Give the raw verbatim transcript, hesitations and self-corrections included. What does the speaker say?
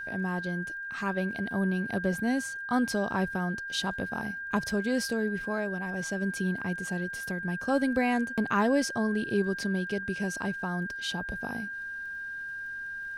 imagined having and owning a business until I found Shopify. I've told you the story before. When I was seventeen, I decided to start my clothing brand, and I was only able to make it because I found Shopify.